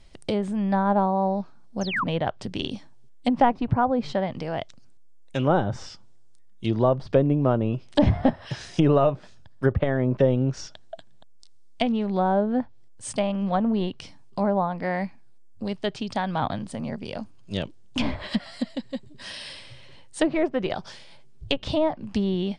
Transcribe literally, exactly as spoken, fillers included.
is not all what it's made up to be. In fact, you probably shouldn't do it. Unless you love spending money, you love repairing things, and you love staying one week or longer with the Teton Mountains in your view. Yep. So here's the deal. It can't be